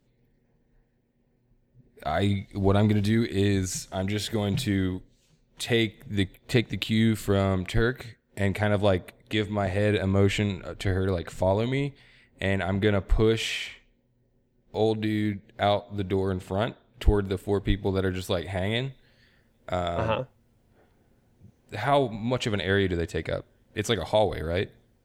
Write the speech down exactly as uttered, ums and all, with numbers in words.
I what I'm going to do is I'm just going to take the take the cue from Turk and kind of like give my head a motion to her to like follow me, and I'm going to push old dude out the door in front toward the four people that are just like hanging. Um, uh-huh. How much of an area do they take up? It's like a hallway, right?